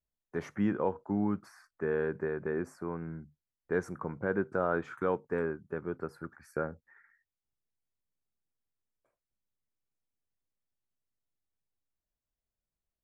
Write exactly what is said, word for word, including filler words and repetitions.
Der spielt auch gut, der, der, der ist so ein, der ist ein Competitor. Ich glaube, der, der wird das wirklich sein.